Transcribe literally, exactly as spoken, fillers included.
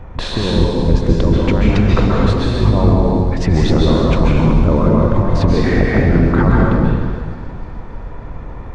As the dog dragged him across the hole, as it was a large one, though I parts of it had been uncovered.